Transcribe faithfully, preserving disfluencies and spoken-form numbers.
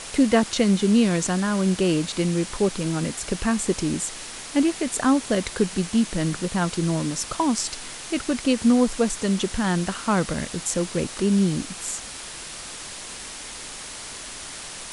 Two Dutch engineers are now engaged in reporting on its capacities, and if its outlet could be deepened without enormous cost, it would give northwestern Japan the harbor it so greatly needs.